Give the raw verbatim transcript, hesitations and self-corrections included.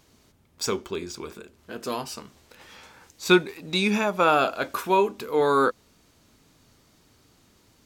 so pleased with it. That's awesome. So do you have a, a quote or